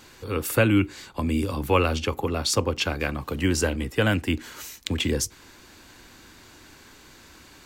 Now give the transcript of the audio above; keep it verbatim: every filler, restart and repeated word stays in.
felül, ami a vallásgyakorlás szabadságának a győzelmét jelenti, úgyhogy ezt